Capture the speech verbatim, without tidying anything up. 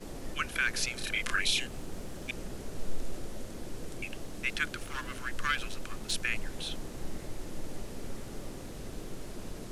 One fact seems to be pretty certain. They took the form of reprisals upon the Spaniards.